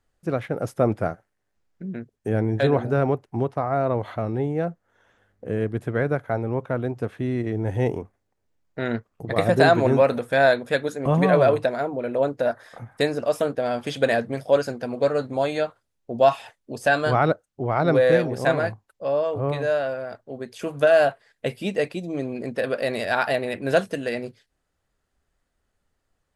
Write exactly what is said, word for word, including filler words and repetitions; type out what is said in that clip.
بنزل عشان استمتع. مم. يعني دي حلو ده. لوحدها مت- متعة روحانية، آه، بتبعدك عن الواقع اللي انت فيه نهائي. امم كده فيها وبعدين تأمل بننزل. برضه، فيها فيها جزء من كبير قوي قوي اه. تأمل، اللي هو انت تنزل اصلا انت ما فيش بني ادمين خالص، انت مجرد ميه وبحر وسماء وعلى وعالم و... تاني. وسمك اه. اه اه. وكده، وبتشوف بقى. اكيد اكيد من انت بقى- يعني ع- يعني نزلت ال... يعني